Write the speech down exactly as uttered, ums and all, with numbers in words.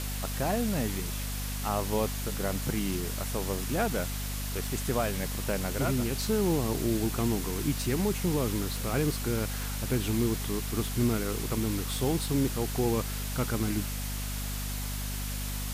локальная вещь, а вот гран-при особого взгляда, то есть фестивальная крутая награда. Венеция у Волконогова. И тема очень важная, сталинская. Опять же, мы вот уже вспоминали «Утомленных солнцем» Михалкова, как она любит